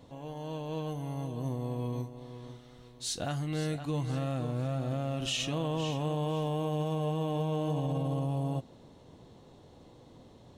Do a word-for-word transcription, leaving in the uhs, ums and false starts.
صحن گوهر شاه